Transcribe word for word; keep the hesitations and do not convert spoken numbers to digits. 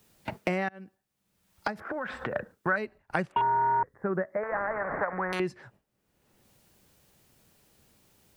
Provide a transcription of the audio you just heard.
And I forced it, right? I forced it. So the A I in some ways